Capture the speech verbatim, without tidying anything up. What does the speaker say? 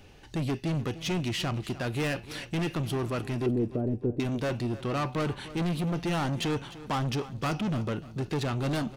ते यतीम बच्चें गी शामल कीता गया है। इनें कमजोर वर्गें दे मेदवारें प्रति हमदर्दी दे तौरा पर इनेंगी मतेहान च पंज बाद्धू नंबर दित्ते जाङन।